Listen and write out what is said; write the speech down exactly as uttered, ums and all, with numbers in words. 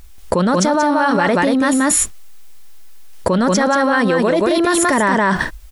この茶碗は割れています。この茶碗は汚れていますから、